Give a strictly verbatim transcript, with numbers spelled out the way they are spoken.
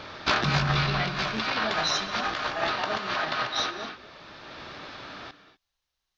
Identifica i dona cita per a cada implantació